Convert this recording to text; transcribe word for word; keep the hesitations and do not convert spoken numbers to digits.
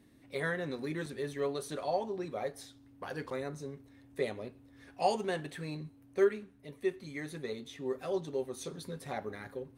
Aaron and the leaders of Israel listed all the Levites by their clans and family, all the men between thirty and fifty years of age who were eligible for service in the tabernacle,